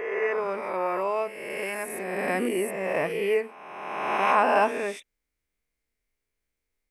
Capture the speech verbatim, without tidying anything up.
والحوارات